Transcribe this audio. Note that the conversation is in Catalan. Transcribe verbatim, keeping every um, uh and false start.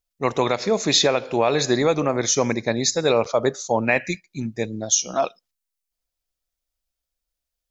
L'ortografia oficial actual es deriva d'una versió americanista de l'Alfabet Fonètic Internacional.